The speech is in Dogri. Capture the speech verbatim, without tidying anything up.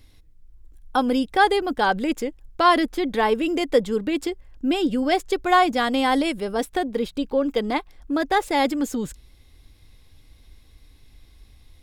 अमरीका दे मकाबले च भारत च ड्राइविंग दे तजुर्बे च में यूऐस्स च पढ़ाए जाने आह्‌ले व्यवस्थत द्रिश्टीकोण कन्नै मता सैह्ज मसूस कीता।